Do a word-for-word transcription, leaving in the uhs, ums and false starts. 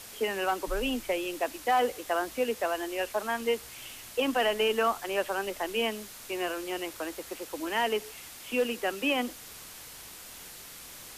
hicieron el Banco Provincia, ahí en Capital, estaban Scioli, estaban Aníbal Fernández. En paralelo, Aníbal Fernández también tiene reuniones con estos jefes comunales, Scioli también.